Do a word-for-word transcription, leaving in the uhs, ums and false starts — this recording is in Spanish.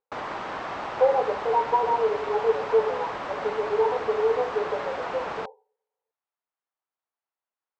Fue la tercera cola en el plato de Córdoba, porque seguirá manteniendo cierto potencial.